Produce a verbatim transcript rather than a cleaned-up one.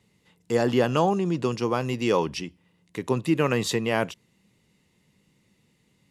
e agli anonimi Don Giovanni di oggi, che continuano a insegnarci